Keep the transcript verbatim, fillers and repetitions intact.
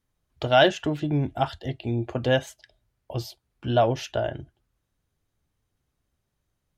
dreistufigen achteckigen Podest aus Blaustein.